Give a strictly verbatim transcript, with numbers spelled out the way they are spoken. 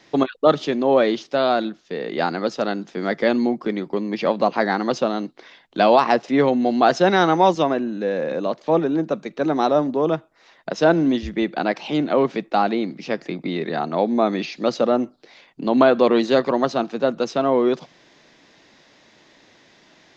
وما يقدرش ان هو يشتغل في يعني مثلا في مكان ممكن يكون مش افضل حاجه. يعني مثلا لو واحد فيهم هم اساسا، انا معظم ال- الاطفال اللي انت بتتكلم عليهم دول اساسا مش بيبقى ناجحين قوي في التعليم بشكل كبير. يعني هم مش مثلا ان هم يقدروا يذاكروا مثلا في ثالثه ثانوي ويدخلوا